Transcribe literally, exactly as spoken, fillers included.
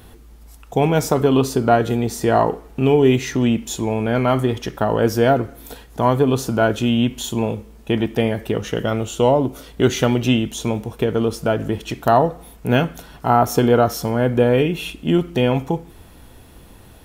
Como essa velocidade inicial no eixo Y, né, na vertical, é zero, então a velocidade Y que ele tem aqui ao chegar no solo, eu chamo de Y porque é a velocidade vertical, né? A aceleração é dez e o tempo